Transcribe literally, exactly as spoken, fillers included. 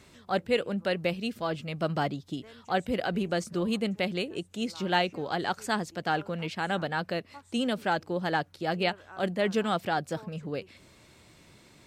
और फिर उन पर बहरी फौज ने बमबारी की और फिर अभी बस दो ही दिन पहले इक्कीस जुलाई को अल अक्सा अस्पताल को निशाना बनाकर तीन अफराद को हलाक किया गया और दर्जनों अफराद जख्मी हुए।